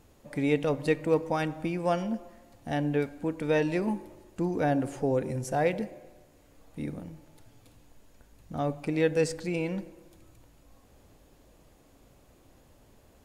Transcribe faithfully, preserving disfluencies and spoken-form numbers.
create object to a point P one and put value two and four inside P one. Now clear the screen.